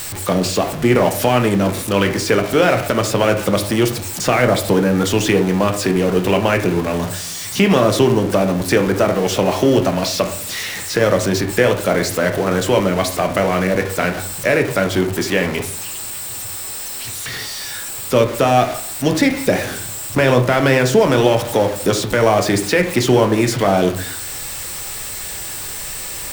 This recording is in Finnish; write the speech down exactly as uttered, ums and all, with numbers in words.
kanssa Viro-fanina. Ne olikin siellä pyörähtämässä, valitettavasti just sairastuin ennen Susiengin matsiin, jouduin tulla maitojunalla himaan sunnuntaina, mutta siellä oli tarkoitus olla huutamassa. Seurasin sitten telkkarista ja kun hänen Suomeen vastaan pelaa, niin erittäin, erittäin symppis jengi. Tota, mut sitten meillä on tää meidän Suomen lohko, jossa pelaa siis Tsekki, Suomi, Israel,